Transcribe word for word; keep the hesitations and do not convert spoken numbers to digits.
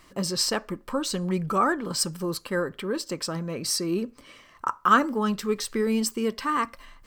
as a separate person, regardless of those characteristics I may see, I'm going to experience the attack